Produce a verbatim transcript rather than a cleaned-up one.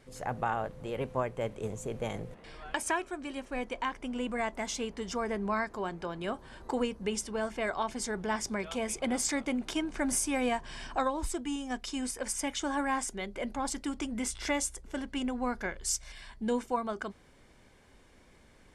about the reported incident. Aside from Villafuerte acting labor attaché to Jordan Marco Antonio, Kuwait-based welfare officer Blas Marquez and a certain Kim from Syria are also being accused of sexual harassment and prostituting distressed Filipino workers. No formal